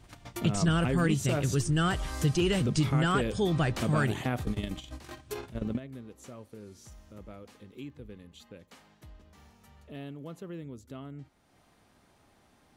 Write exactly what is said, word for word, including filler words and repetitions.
It's um, not a party thing. It was not, the data the did not pull by party. About a half an inch. And the magnet itself is about an eighth of an inch thick. And once everything was done,